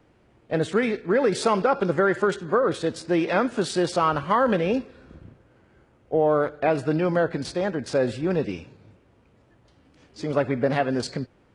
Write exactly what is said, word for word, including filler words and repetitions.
And it's re really summed up in the very first verse. It's the emphasis on harmony, or as the New American Standard says, unity. Seems like we've been having this